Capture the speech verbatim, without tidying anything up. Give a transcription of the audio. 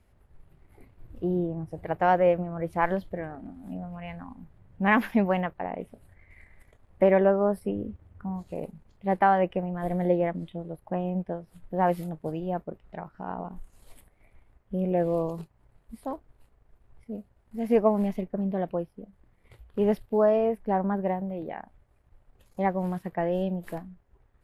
Y no sé, trataba de memorizarlos, pero no, mi memoria no, no era muy buena para eso. Pero luego sí, como que trataba de que mi madre me leyera mucho los cuentos. Pues a veces no podía porque trabajaba. Y luego, eso, sí. Ese ha sido como mi acercamiento a la poesía. Y después, claro, más grande ya, era como más académica.